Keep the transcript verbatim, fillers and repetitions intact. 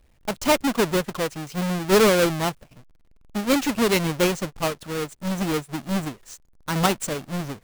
Of technical difficulties he knew literally nothing. The intricate and evasive parts were as easy as the easiest. I might say easier.